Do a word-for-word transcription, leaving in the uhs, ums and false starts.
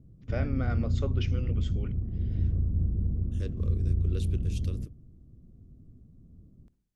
فاهم، ما ما تصدش منه بسهوله. حلو قوي ده، جلاش بالقشطه.